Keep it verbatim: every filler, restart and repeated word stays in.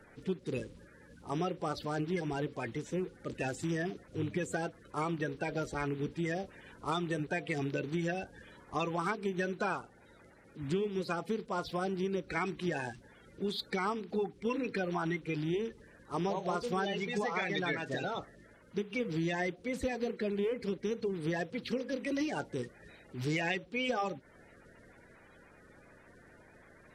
पुत्र अमर पासवान जी हमारे पार्टी से प्रत्याशी हैं। उनके साथ आम जनता का सहानुभूति है, आम जनता की हमदर्दी है और वहाँ की जनता जो मुसाफिर पासवान जी ने काम किया है उस काम को पूर्ण करवाने के लिए अमर पासवान जी को आगे लाना चाहिए। देखिए वीआईपी से अगर कैंडिडेट होते तो वीआईपी छोड़ करके नहीं आते। वीआईपी और